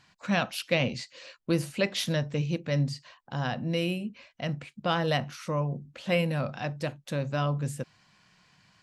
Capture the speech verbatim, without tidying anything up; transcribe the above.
crouch gait with flexion at the hip and uh, knee and bilateral plano abductor valgus.